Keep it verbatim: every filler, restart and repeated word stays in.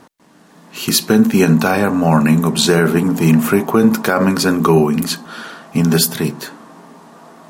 He spent the entire morning observing the infrequent comings and goings in the street.